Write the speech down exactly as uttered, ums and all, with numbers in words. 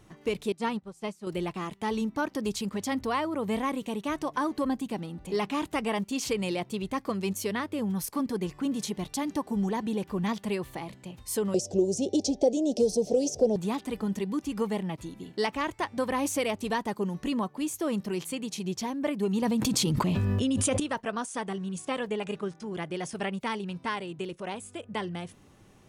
Per chi è già in possesso della carta, l'importo di cinquecento euro verrà ricaricato automaticamente. La carta garantisce nelle attività convenzionate uno sconto del quindici per cento cumulabile con altre offerte. Sono esclusi i cittadini che usufruiscono di altri contributi governativi. La carta dovrà essere attivata con un primo acquisto entro il sedici dicembre duemilaventicinque. Iniziativa promossa dal Ministero dell'Agricoltura, della Sovranità Alimentare e delle Foreste, dal M E F.